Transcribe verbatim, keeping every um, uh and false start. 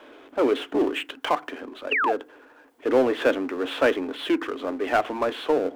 I was foolish to talk to him as I did. It only set him to reciting the sutras on behalf of my soul.